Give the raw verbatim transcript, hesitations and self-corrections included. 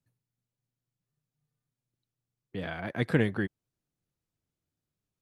Yeah, I, I couldn't agree